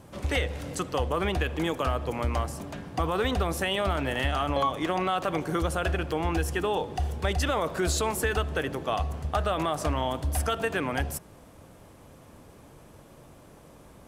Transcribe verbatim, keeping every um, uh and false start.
でちょっとバドミントンやってみようかなと思います。まあ、バドミントン専用なんでね、あのいろんな多分工夫がされてると思うんですけど、まあ、一番はクッション性だったりとか、あとはまあその使っててのね